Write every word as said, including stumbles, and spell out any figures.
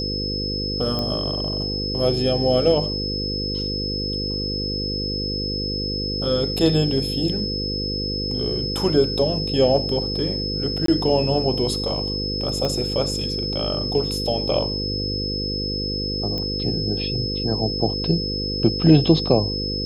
Ben, vas-y à moi alors. Euh, quel est le film de tous les temps qui a remporté le plus grand nombre d'Oscars? Ben, ça c'est facile, c'est un gold standard. Alors, quel est le film qui a remporté le plus d'Oscars?